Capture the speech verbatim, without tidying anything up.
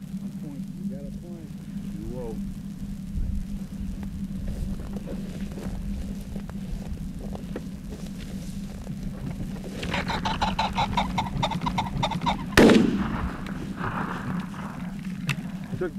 point. You got a point. You will. Took